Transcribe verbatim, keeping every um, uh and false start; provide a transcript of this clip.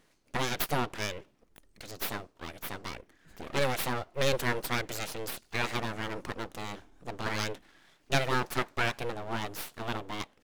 But yeah, it's still a pain, because it's so, like, it's so bad. Yeah. Anyway, so, main time, five positions, I had over and I'm putting up the, the blind, get it all tucked back into the woods a little bit,